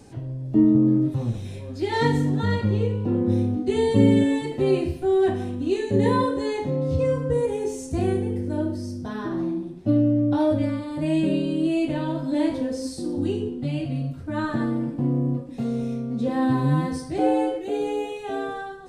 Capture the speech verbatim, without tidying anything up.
Just like you did before. You know that Cupid is standing close by. Oh, Daddy, don't let your sweet baby cry. Just pick me up